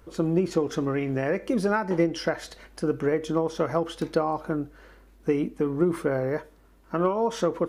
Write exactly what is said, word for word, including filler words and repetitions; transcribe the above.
Some neat ultramarine there. It gives an added interest to the bridge and also helps to darken the, the roof area. And I'll also put